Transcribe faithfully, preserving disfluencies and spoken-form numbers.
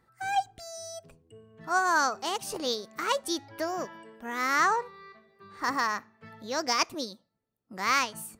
Hi, Pete. Oh, actually, I did too. Brown? Haha, you got me. Guys,